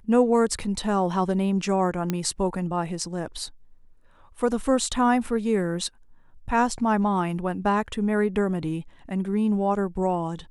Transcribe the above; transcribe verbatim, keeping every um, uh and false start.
No words can tell how the name jarred on me spoken by his lips. For the first time for years, past my mind went back to Mary Dermody and Greenwater Broad,